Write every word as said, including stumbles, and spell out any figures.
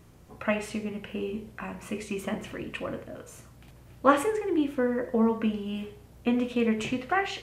price you're going to pay um, sixty cents for each one of those. Last thing is going to be for Oral-B Indicator toothbrush.